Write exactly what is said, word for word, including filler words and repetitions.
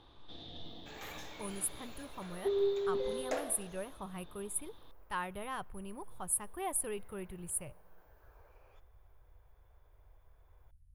অনুষ্ঠানটোৰ সময়ত আপুনি আমাক যিদৰে সহায় কৰিছিল তাৰ দ্বাৰা আপুনি মোক সঁচাকৈয়ে আচৰিত কৰি তুলিছে।